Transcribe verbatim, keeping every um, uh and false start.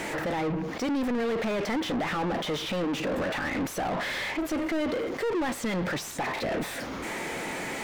that I didn't even really pay attention to how much has changed over time. So it's a good, good lesson in perspective.